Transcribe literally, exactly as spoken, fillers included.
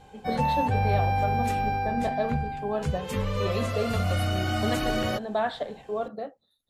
الكوليكشن بتاعه، فانا مش مهتمه قوي بالحوار ده، بيعيد دايما تصميم. انا كان انا بعشق الحوار ده